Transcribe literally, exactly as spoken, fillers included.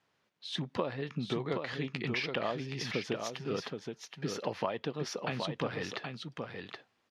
Superhelden-Bürgerkrieg in Stasis versetzt wird, versetzt wird, bis auf weiteres ein Superheld. Ein Superheld.